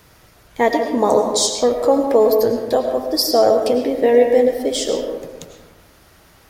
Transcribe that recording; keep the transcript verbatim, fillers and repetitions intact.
Adding mulch or compost on top of the soil can be very beneficial.